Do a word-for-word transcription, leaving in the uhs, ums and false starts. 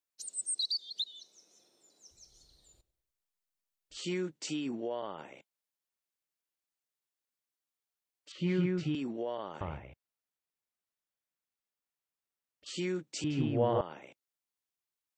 Q T Y Q T Y Q T Y